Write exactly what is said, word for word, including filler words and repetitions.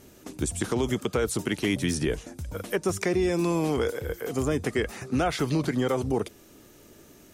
То есть психологию пытаются приклеить везде. Это скорее, ну, это, знаете, такая наши внутренние разборки.